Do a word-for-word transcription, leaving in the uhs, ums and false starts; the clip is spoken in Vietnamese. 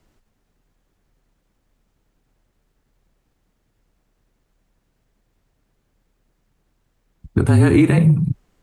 Tôi thấy hơi ít đấy.